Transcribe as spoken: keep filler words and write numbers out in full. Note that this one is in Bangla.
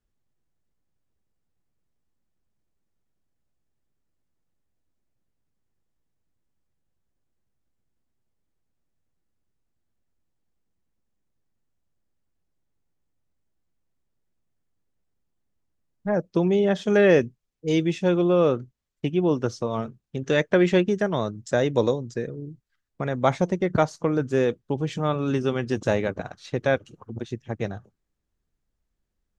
হ্যাঁ, তুমি আসলে এই বিষয়গুলো ঠিকই বলতেছো। কিন্তু একটা বিষয় কি জানো, যাই বলো যে উম, মানে বাসা থেকে কাজ করলে যে প্রফেশনালিজমের যে জায়গাটা, সেটা আর কি খুব বেশি থাকে না।